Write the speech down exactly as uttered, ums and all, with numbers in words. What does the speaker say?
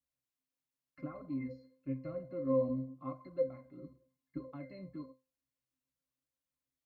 Claudius returned to Rome after the battle to attend to